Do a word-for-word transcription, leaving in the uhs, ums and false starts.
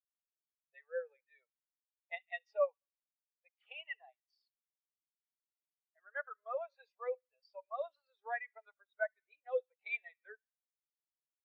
They rarely do. And, and so the Canaanites, and remember Moses wrote this, so Moses is writing from the perspective, he knows the Canaanites, they're,